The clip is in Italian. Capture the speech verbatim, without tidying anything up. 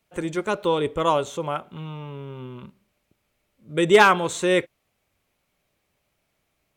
altri giocatori, però insomma mh, vediamo se